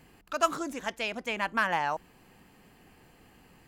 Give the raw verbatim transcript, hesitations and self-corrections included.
ก็ต้องขึ้นสิคะเจเพราะเจนัดมาแล้ว